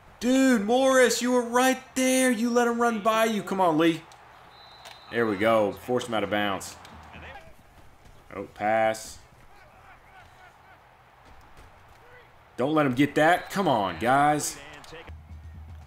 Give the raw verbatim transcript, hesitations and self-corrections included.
Dude, Morris, you were right there. You let him run by you. Come on, Lee. There we go. Forced him out of bounds. Oh, pass. Don't let him get that. Come on, guys.